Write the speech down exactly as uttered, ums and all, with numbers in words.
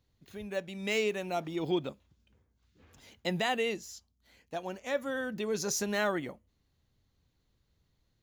between Rabbi Meir and Rabbi Yehuda. And that is that whenever there is a scenario